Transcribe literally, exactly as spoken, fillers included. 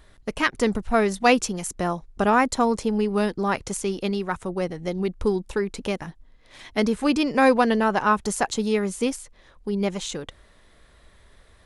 The captain proposed waiting a spell, but I told him we weren't like to see any rougher weather than we'd pulled through together, and if we didn't know one another after such a year as this, we never should.